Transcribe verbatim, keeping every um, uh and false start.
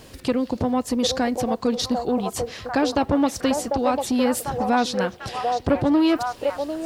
w kierunku pomocy mieszkańcom okolicznych ulic. Każda pomoc w tej sytuacji jest ważna. Proponuję